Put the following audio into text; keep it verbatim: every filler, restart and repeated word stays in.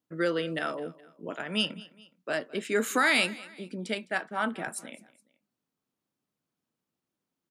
really know what I mean. But if you're Frank, you can take that podcast name.